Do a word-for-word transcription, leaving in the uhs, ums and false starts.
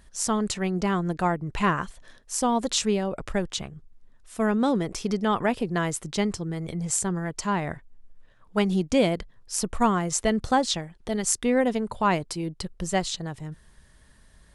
sauntering down the garden path, saw the trio approaching. For a moment he did not recognize the gentleman in his summer attire. When he did, surprise, then pleasure, then a spirit of inquietude took possession of him.